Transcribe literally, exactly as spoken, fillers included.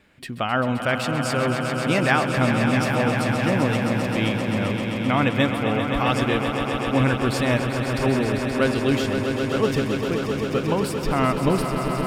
to viral infection. So the end outcome in these folks is generally going to be, you know, non-eventful, positive, one hundred percent total resolution relatively quickly. But most time, most